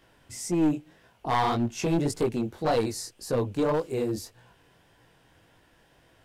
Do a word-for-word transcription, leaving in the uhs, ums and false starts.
see um, changes taking place. So Gil is